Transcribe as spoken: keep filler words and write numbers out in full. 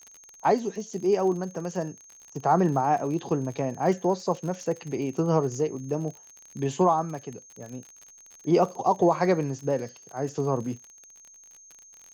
عايزه يحس بإيه أول ما أنت مثلًا تتعامل معاه أو يدخل المكان، عايز توصّف نَفْسك بإيه، تظهر إزاي قدّامه بصورة عامة كده، يعني إيه أق أقوى حاجة بالنسبة لك عايز تظهر بيها؟